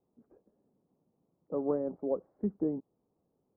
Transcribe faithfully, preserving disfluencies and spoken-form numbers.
around for like fifteen